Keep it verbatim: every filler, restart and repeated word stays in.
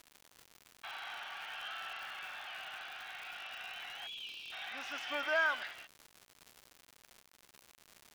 This is for them.